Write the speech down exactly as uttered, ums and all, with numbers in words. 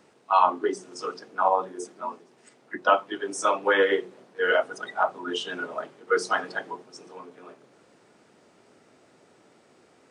um, racism sort of technology, this technology is productive in some way. There are efforts like abolition or like diversifying the tech workforce and so on. We can like